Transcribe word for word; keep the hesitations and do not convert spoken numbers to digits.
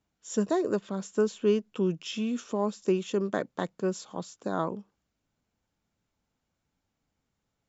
select the fastest way to G four Station Backpackers Hostel.